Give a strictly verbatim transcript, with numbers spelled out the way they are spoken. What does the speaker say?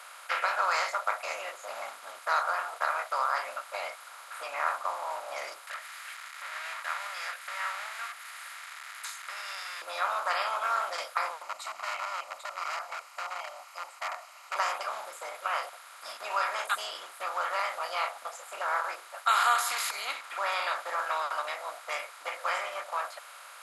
Yo cuando voy a esos parques de diversiones trato de montarme todos. Hay unos que sí me dan como miedito. En Estados Unidos fui a uno y me iba a montar en uno donde hay muchos memes, hay muchos videos de esto en Instagram. La gente como que se desmaya y vuelve así y se vuelve a desmayar. No sé si lo has visto. Ajá, sí, sí. Bueno, pero no, no me monté. Después dije, concha,